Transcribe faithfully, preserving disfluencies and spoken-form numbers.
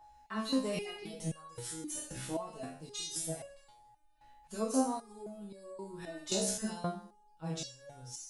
After they had eaten of the fruit set before them, the Jews said, "Those among whom you have just come are Jews.